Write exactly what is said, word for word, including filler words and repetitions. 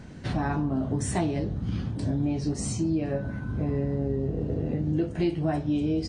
femmes au Sahel, mais aussi euh, euh, le plaidoyer